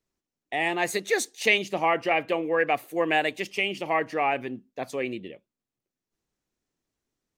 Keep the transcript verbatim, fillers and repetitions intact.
And I said, just change the hard drive. Don't worry about formatting. Just change the hard drive, and that's all you need to do.